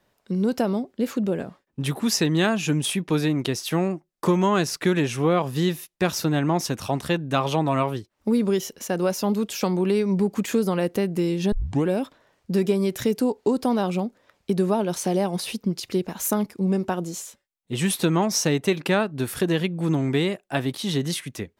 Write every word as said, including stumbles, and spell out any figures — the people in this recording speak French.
notamment les footballeurs. Du coup, Sémia, je me suis posé une question. Comment est-ce que les joueurs vivent personnellement cette rentrée d'argent dans leur vie ? Oui, Brice, ça doit sans doute chambouler beaucoup de choses dans la tête des jeunes footballeurs, de gagner très tôt autant d'argent et de voir leur salaire ensuite multiplié par cinq ou même par dix. Et justement, ça a été le cas de Frédéric Gounombe, avec qui j'ai discuté.